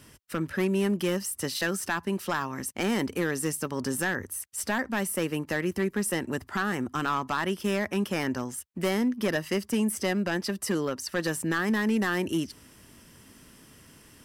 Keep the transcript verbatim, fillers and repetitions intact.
From premium gifts to show-stopping flowers and irresistible desserts, start by saving thirty-three percent with Prime on all body care and candles. Then get a fifteen stem bunch of tulips for just nine ninety-nine each.